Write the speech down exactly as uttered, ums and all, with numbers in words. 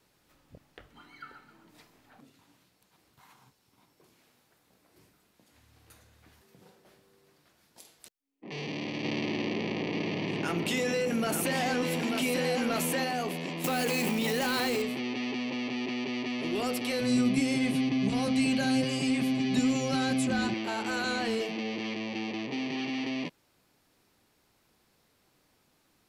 I'm killing myself, killing myself, if I live me life. What can you give? What did I leave? Do I try?